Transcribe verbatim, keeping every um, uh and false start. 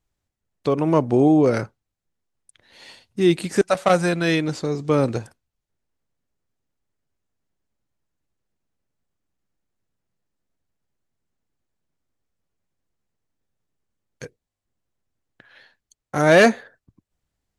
Tô numa boa. E aí, o que que você tá fazendo aí nas suas bandas? Ah, é?